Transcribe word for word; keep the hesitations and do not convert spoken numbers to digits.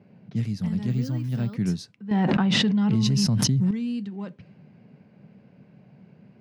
guérison, la guérison miraculeuse. Et j'ai senti